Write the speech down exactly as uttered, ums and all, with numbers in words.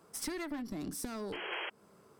It's two different things. So